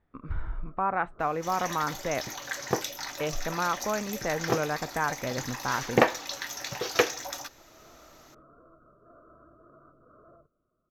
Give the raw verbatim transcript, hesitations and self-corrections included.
parasta oli varmaan se, ehkä mä koin itse, että mulle oli aika tärkeää, että mä pääsin